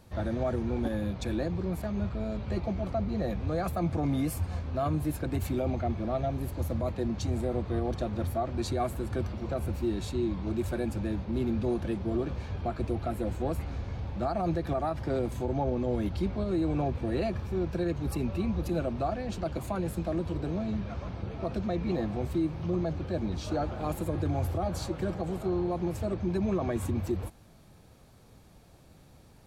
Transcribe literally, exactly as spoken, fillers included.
care nu are un nume celebru, înseamnă că te-ai comportat bine. Noi asta am promis, n-am zis că defilăm în campionat, n-am zis că o să batem cinci zero pe orice adversar, deși astăzi cred că putea să fie și o diferență de minim două trei goluri, la câte ocazii au fost. Dar am declarat că formăm o nouă echipă, e un nou proiect, trebuie puțin timp, puțină răbdare și dacă fanii sunt alături de noi, cu atât mai bine, vom fi mult mai puternici. Și astăzi au demonstrat și cred că a fost o atmosferă cum de mult l-am mai simțit.